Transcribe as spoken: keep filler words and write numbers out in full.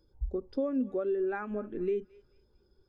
ko tooni golle laamorɓe leydi